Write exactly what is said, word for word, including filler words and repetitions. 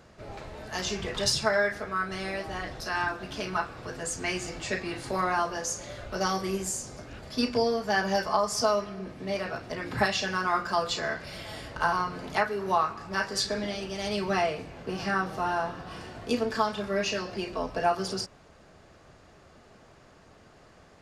As you just heard from our mayor, that uh, we came up with this amazing tribute for Elvis with all these people that have also made a, an impression on our culture. Um, every walk, not discriminating in any way. We have uh, even controversial people, but Elvis was